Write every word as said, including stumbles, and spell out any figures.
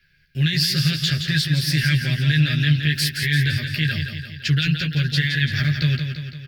ଉଣେଇଶହ ଛତିଶ ମସିହା Berlin Olympics field ହକିର ଚୂଡ଼ାନ୍ତ ପର୍ଯ୍ୟାୟରେ ଭାରତ